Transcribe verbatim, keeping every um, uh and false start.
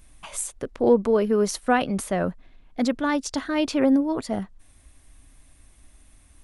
Yes, the poor boy who was frightened so, and obliged to hide here in the water.